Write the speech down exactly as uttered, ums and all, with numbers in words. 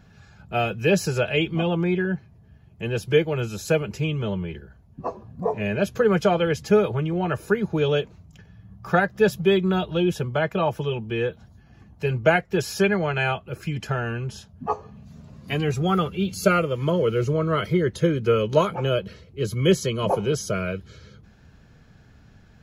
Uh, this is an eight millimeter, and this big one is a seventeen millimeter. And that's pretty much all there is to it. When you want to freewheel it, crack this big nut loose and back it off a little bit. Then back this center one out a few turns. And there's one on each side of the mower. There's one right here too. The lock nut is missing off of this side.